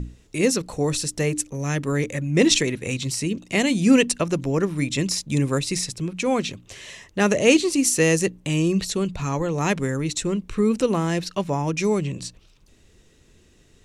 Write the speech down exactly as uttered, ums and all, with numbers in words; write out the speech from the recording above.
is, of course, the state's library administrative agency and a unit of the Board of Regents, University System of Georgia. Now, the agency says it aims to empower libraries to improve the lives of all Georgians.